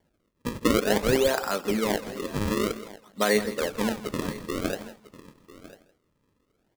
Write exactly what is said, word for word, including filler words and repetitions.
Mientras ella había recibido varias operaciones por